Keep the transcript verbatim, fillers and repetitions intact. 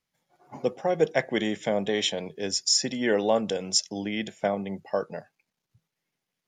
The private equity foundation is City Year London's lead founding partner.